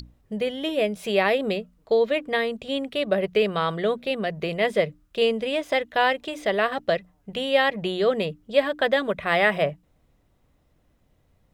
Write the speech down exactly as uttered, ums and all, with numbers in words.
Delhi NCI में Covid nineteen के बढ़ते मामलों के मद्देनजर केंद्रीय सरकार की सलाह पर डीआरडीओ ने यह कदम उठाया है।